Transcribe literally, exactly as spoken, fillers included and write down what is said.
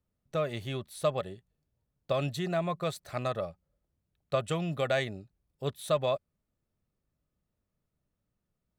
ତ ଏହି ଉତ୍ସବରେ ତଞ୍ଜି ନାମକ ସ୍ଥାନର ତଜୌଂଗଡାଇନ୍ ଉତ୍ସବ